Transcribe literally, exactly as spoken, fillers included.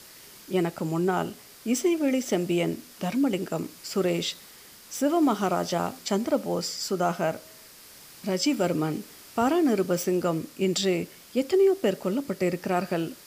எனக்கு முன்னால் இசைவெளி செம்பியன், தர்மலிங்கம், சுரேஷ், சிவமகாராஜா, சந்திரபோஸ், சுதாகர், ரஜிவர்மன், பரநிருபசிங்கம் என்று எத்தனையோ பேர் கொல்லப்பட்டு இருக்கிறார்கள்.